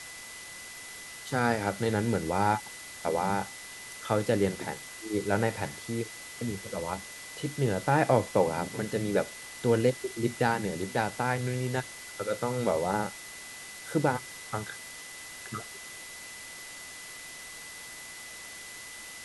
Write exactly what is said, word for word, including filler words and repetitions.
ใช่ครับในนั้นเหมือนว่าแต่ว่าเขาจะเรียนแผนที่แล้วในแผนที่ก็มีแบบว่าทิศเหนือใต้ออกตกอะครับมันจะมีแบบตัวเลขลิบดาเหนือลิบดาใต้นู่นนี่นั่นแล้วก็ต้องแบบว่าคือบางบาง